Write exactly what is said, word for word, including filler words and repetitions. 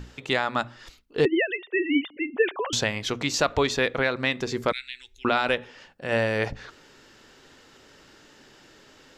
si chiama eh, gli anestesisti del consenso. Chissà poi se realmente si faranno inoculare eh,